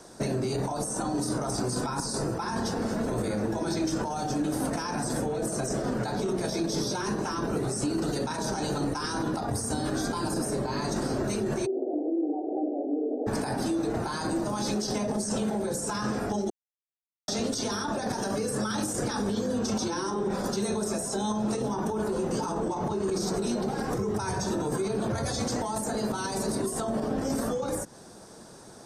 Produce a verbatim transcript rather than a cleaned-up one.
Entender quais são os próximos passos por parte do governo, como a gente pode unificar as forças daquilo que a gente já está produzindo, o debate está levantado, está pulsante, está na sociedade, tem que ter que está aqui o deputado, então a gente quer conseguir conversar com a gente abra cada vez mais caminho de diálogo, de negociação, tem um apoio, um apoio restrito por parte do governo para que a gente possa levar essa discussão com força.